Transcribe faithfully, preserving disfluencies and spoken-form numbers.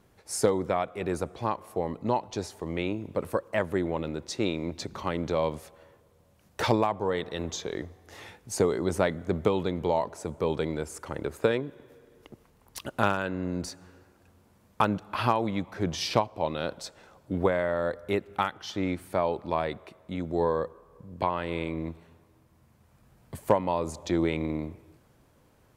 so that it is a platform not just for me, but for everyone in the team to kind of collaborate into. So it was like the building blocks of building this kind of thing, and, and how you could shop on it where it actually felt like you were buying from us doing